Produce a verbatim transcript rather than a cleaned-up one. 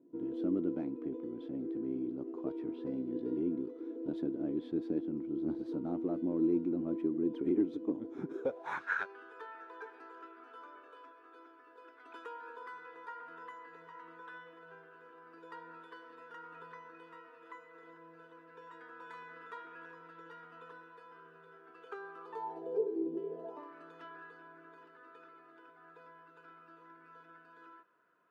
Some of the bank people were saying to me, look, what you're saying is illegal. I said, I used to say to them, it's an awful lot more legal than what you read three years ago.